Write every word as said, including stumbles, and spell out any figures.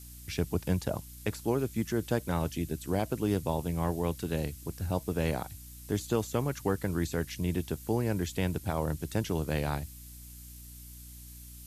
with Intel. Explore the future of technology that's rapidly evolving our world today with the help of A I. There's still so much work and research needed to fully understand the power and potential of A I.